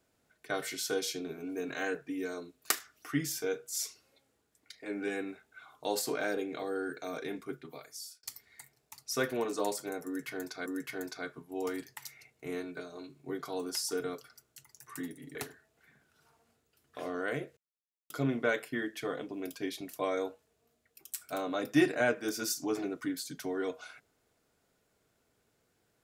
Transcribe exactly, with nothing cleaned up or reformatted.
capture session, and then add the um, presets, and then also adding our uh, input device. Second one is also going to have a return type, return type of void, and um, we're going to call this setup preview. Alright, coming back here to our implementation file, um, I did add this, this wasn't in the previous tutorial.